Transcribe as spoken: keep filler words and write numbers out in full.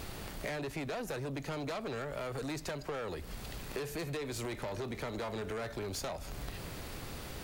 And if he does that, he'll become governor, uh, at least temporarily. If, if Davis is recalled, he'll become governor directly himself.